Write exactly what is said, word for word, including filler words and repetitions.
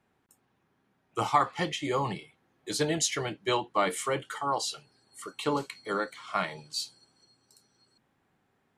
The harpeggione is an instrument built by Fred Carlson for Killick Eric Hines.